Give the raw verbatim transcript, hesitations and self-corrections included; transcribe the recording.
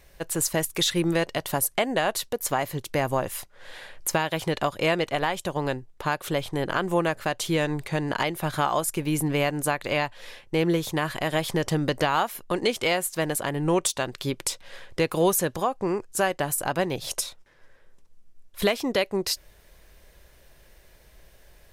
festgeschrieben wird, etwas ändert, bezweifelt Bärwolf. Zwar rechnet auch er mit Erleichterungen. Parkflächen in Anwohnerquartieren können einfacher ausgewiesen werden, sagt er, nämlich nach errechnetem Bedarf und nicht erst, wenn es einen Notstand gibt. Der große Brocken sei das aber nicht. Flächendeckend